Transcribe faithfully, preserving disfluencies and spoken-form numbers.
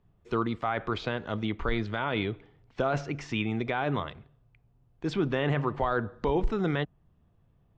thirty-five percent of the appraised value, thus exceeding the guideline. This would then have required both of the mentioned